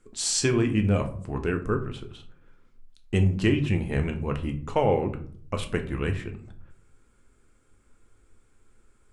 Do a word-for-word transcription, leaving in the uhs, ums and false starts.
silly enough for their purposes, engaging him in what he called a speculation.